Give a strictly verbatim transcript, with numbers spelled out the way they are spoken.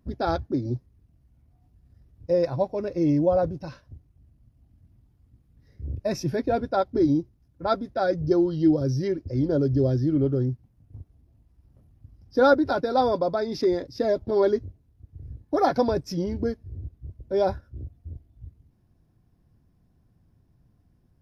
Peter á pè yín ẹ àkọ́kọ́ náà ẹ wá Rábítà ẹ sì fẹ́ kí Rábítà pè yín Rábítà jẹ oyè waziri ẹ̀yin náà lọ jẹ waziri lọ́dọ̀ yín ṣé Rábítà tẹ láwọn bàbá yín ṣe yẹn ṣe ẹ pọ́n wọlé kódà kàn máa tì yín gbé ẹ̀yà